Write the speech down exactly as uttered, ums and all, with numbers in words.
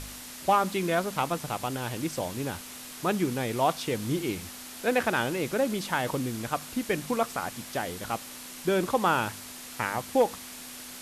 ความจริงแล้วสถาบันสถาปนาแห่งที่สองนี่นะมันอยู่ในลอสเชมนี่เองและในขณะนั้นเองก็ได้มีชายคนหนึ่งนะครับที่เป็นผู้รักษาจิตใจนะครับเดินเข้ามาหาพวก